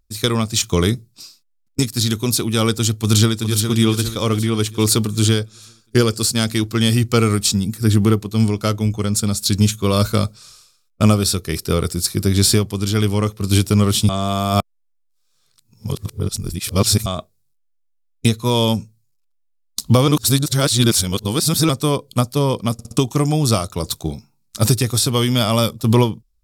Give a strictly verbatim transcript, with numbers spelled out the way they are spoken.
teďka jdou na ty školy. Někteří dokonce udělali to, že podrželi to dětsko dílo teďka o rok díl ve školce, protože je letos nějaký úplně hyperročník, takže bude potom velká konkurence na středních školách a, a na vysokých teoreticky, takže si ho podrželi o rok, protože ten ročník a, a jako bavenu jsem si na to, na to, na tou kromou základku. A teď jako se bavíme, ale to bylo